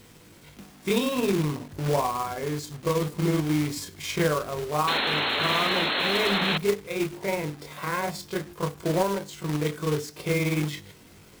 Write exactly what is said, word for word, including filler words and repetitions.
Theme-wise, both movies share a lot in common, and you get a fantastic performance from Nicolas Cage.